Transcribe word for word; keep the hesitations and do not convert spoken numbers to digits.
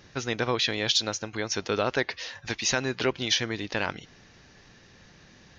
znajdował się jeszcze następujący dodatek, wypisany drobniejszymi literami.